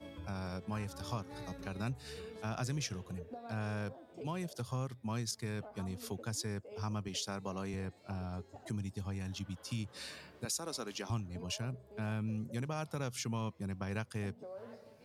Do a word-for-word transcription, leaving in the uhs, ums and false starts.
ماه افتخار خطاب کردن. از این شروع کنیم. ماه افتخار ماهی است که یعنی فوکس همه بیشتر بالای کمیونیتی های ال جی بی تی در سراسر جهان می باشه. یعنی به هر طرف شما یعنی بیرق